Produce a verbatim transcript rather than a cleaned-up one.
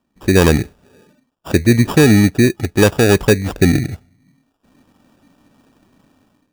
prix d'un année. Cette édition limitée était après retrait disponible.